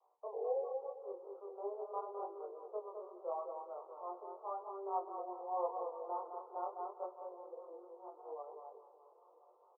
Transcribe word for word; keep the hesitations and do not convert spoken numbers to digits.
Of all the pictures remain in my memory, some of them dark enough. I can find another more horrible, massive, loud, disgusting images and blood.